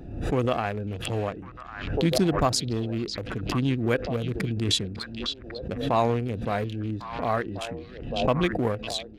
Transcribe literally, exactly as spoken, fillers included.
for the island of Hawaii. Due to the possibility of continued wet weather conditions, the following advisories are issued. Public Works